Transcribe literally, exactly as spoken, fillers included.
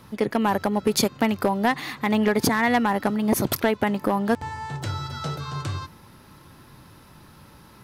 இருக்க மறக்காம போய் செக் பண்ணிக்கோங்க. அண்ட் எங்களோட சேனலை மறக்காம நீங்கள் சப்ஸ்கிரைப் பண்ணிக்கோங்க.